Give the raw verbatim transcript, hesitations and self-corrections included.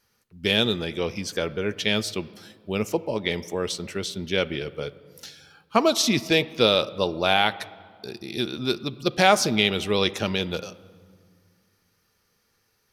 Ben, and they go, he's got a better chance to win a football game for us than Tristan Gebbia. But how much do you think the the lack, the, the, the passing game has really come into